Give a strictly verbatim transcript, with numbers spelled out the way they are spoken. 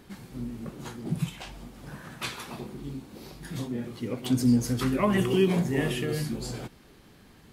Die Options sind jetzt natürlich auch hier drüben, sehr schön.